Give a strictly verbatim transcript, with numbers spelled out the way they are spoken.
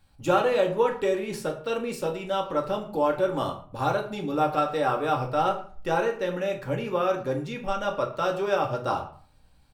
જ્યારે Edward Terry સત્તરમી સદીના પ્રથમ ક્વાર્ટરમાં ભારતની મુલાકાતે આવ્યા હતા ત્યારે તેમણે ઘણીવાર ગંજીફાના પત્તા જોયા હતા.